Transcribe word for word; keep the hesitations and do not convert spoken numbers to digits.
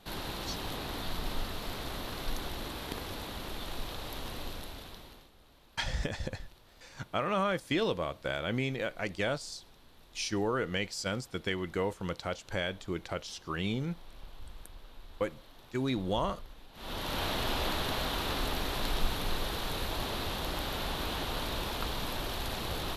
I don't know how I feel about that. I mean, I guess, sure, it makes sense that they would go from a touchpad to a touch screen, but do we want?